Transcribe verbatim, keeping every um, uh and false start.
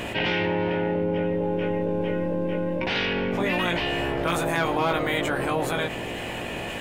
Cleveland doesn't have a lot of major hills in it.